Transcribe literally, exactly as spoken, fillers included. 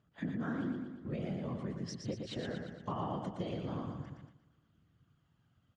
Her mind ran over this picture all the day long.